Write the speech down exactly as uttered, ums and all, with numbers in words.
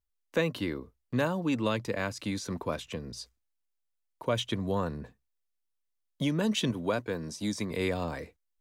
Thank you. Now we'd like to ask you some questions. Question one. You mentioned weapons using A I.